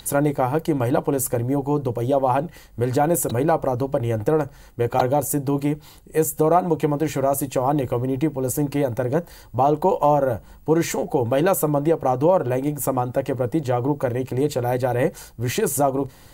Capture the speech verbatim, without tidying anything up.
मिश्रा ने कहा कि महिला पुलिसकर्मियों को दोपहिया वाहन मिल जाने से महिला अपराधों पर नियंत्रण में कारगर सिद्ध होगी। इस दौरान मुख्यमंत्री शिवराज सिंह चौहान ने कम्युनिटी पुलिसिंग के अंतर्गत बालकों और पुरुषों को महिला संबंधी अपराधों और लैंगिक समानता के प्रति जागरूक करने के लिए चलाए जा रहे विशेष जागरूक